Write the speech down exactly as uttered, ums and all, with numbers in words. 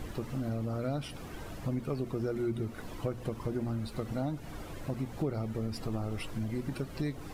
a elvárást, amit azok az elődök hagytak, hagyományoztak ránk, akik korábban ezt a várost megépítették,